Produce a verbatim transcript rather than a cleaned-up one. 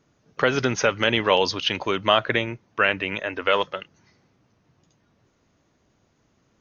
Presidents have many roles which include marketing, branding and development.